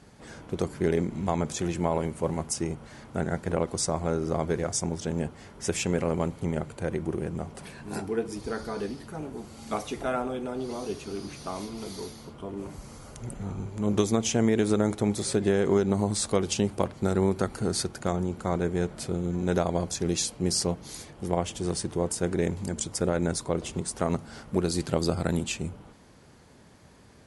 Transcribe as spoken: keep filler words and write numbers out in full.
V tuto chvíli máme příliš málo informací na nějaké dalekosáhlé závěry a samozřejmě se všemi relevantními aktéry budu jednat. Bude zítra ká devět, nebo vás čeká ráno jednání vlády, čili už tam, nebo potom? No do značné míry vzhledem k tomu, co se děje u jednoho z koaličních partnerů, tak setkání ká devět nedává příliš smysl, zvláště za situace, kdy předseda jedné z koaličních stran bude zítra v zahraničí.